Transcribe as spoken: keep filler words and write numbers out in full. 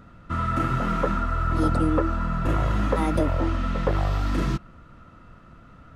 Eating adult.